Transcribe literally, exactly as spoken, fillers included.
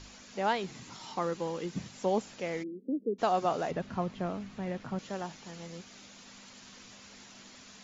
That one is horrible. It's so scary. Since we talk about like the culture, like the culture last time and it's